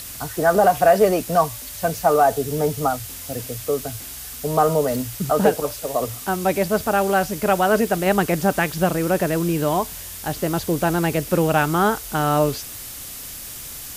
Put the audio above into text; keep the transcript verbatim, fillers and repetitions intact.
al final de la frase dic, no, s'han salvat, i dic menys mal, perquè, escolta, un mal moment, el té qualsevol. Amb aquestes paraules creuades i també amb aquests atacs de riure que Déu-n'hi-do estem escoltant en aquest programa, els